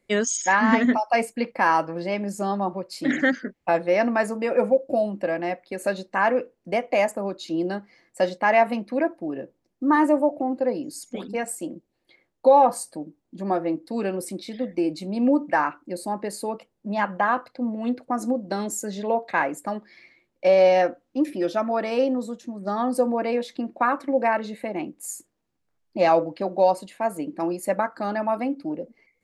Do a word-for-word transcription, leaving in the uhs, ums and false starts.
Isso. Ah, então tá explicado. Gêmeos amam a rotina. Tá vendo? Mas o meu, eu vou contra, né? Porque o Sagitário detesta a rotina. Sagitário é aventura pura. Mas eu vou contra isso, porque Sim. assim, gosto de uma aventura no sentido de, de me mudar. Eu sou uma pessoa que me adapto muito com as mudanças de locais. Então, é, enfim, eu já morei nos últimos anos, eu morei acho que em quatro lugares diferentes. É algo que eu gosto de fazer. Então, isso é bacana, é uma aventura.